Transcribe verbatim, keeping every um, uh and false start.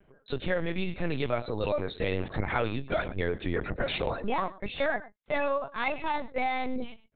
So, Tara, maybe you kind of give us a little understanding of kind of how you've gotten here through your professional life. Yeah, for sure. So I have been